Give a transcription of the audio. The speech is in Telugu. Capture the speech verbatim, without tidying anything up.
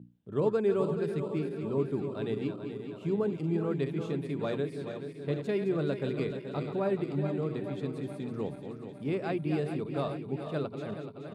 రోగనిరోధక శక్తి లోటు అనేది human immuno deficiency virus HIV వల్ల కలిగే acquired immuno deficiency syndrome AIDS యొక్క ముఖ్య లక్షణం.